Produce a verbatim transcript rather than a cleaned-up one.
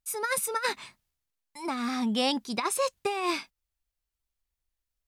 すまんすまん。なあ、元気出せって。